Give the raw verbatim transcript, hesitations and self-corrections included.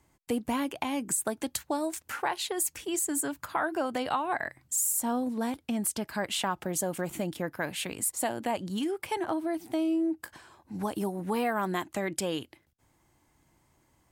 They bag eggs like the twelve precious pieces of cargo they are. So let Instacart shoppers overthink your groceries so that you can overthink what you'll wear on that third date.